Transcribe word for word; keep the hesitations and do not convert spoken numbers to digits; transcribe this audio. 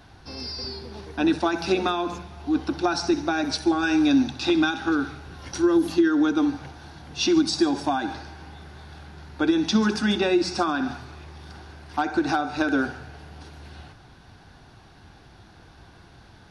And if I came out with the plastic bags flying and came at her throat here with them, she would still fight. But in two or three days' time, I could have Heather